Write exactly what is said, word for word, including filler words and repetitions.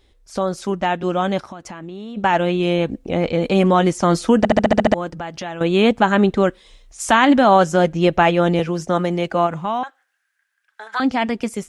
سانسور در دوران خاتمی برای اعمال سانسور در مواد و جراید و همینطور سلب آزادی بیان روزنامه نگارها عنوان کرده که سیستم